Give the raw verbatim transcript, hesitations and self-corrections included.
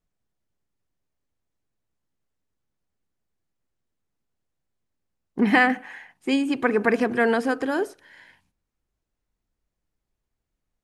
Ajá. Sí, sí, porque por ejemplo nosotros